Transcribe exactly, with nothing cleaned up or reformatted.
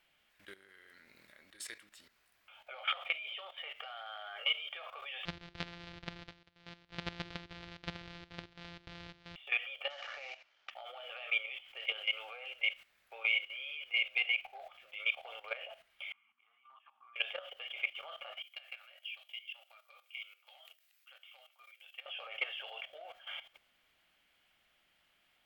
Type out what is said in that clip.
de, de cet outil. Alors, Chance Édition, c'est un éditeur communautaire. Se lit d'un trait en moins de vingt minutes, c'est-à-dire des nouvelles, des poésies, des B D courtes, des micro-nouvelles. Et la dimension communautaire, c'est parce qu'effectivement, c'est un site internet, chance édition point com, qui est une grande plateforme communautaire sur laquelle se retrouvent